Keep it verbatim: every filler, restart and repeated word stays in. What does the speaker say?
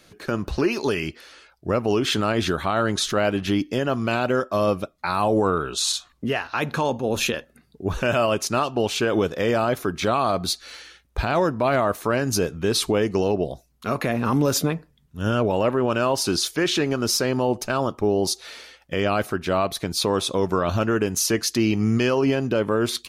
completely revolutionize your hiring strategy in a matter of hours. Yeah, I'd call it bullshit. Well, it's not bullshit with A I for Jobs, powered by our friends at This Way Global. Okay, I'm listening. Uh, while everyone else is fishing in the same old talent pools, A I for Jobs can source over one hundred sixty million diverse